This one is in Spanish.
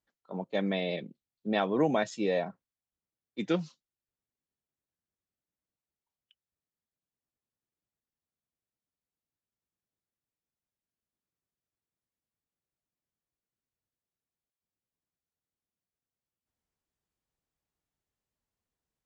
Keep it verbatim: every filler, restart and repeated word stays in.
como que me, me abruma esa idea. ¿Y tú?